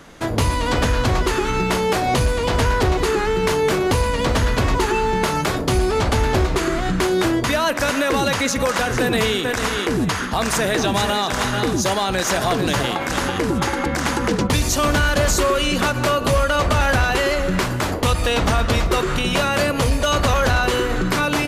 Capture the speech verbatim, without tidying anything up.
प्यार करने वाले किसी को डरते नहीं, हमसे है जमाना, जमाने से हम नहीं। बिछोना रे सोई हाथ गोड़ बाड़ाए, तोते भाभी तो किया रे मुंड गड़ाए, खाली